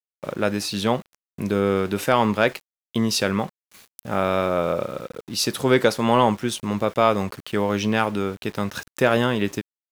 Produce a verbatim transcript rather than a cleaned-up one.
la décision de, de faire un break initialement. Euh, il s'est trouvé qu'à ce moment-là, en plus, mon papa, donc, qui est originaire de, qui est un terrien, il était